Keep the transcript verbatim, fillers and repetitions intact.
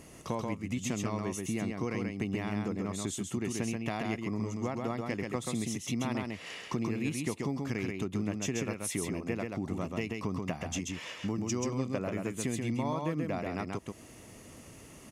covid diciannove stia ancora impegnando le nostre strutture sanitarie con uno sguardo anche alle prossime settimane, con il rischio concreto di un'accelerazione della curva dei contagi. Buongiorno dalla redazione di Modem, da Renato